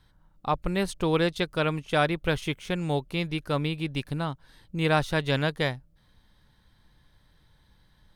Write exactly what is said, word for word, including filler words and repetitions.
अपने स्टोरै च कर्मचारी प्रशिक्षण मौकें दी कमी गी दिक्खना निराशाजनक ऐ।